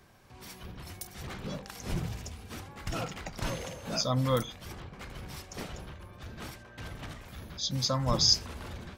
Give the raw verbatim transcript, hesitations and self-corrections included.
Sen böl. Şimdi sen varsın.